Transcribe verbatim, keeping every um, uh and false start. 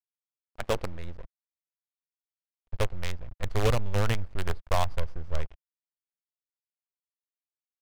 I felt amazing. I felt amazing. And so what I'm learning through this process is like,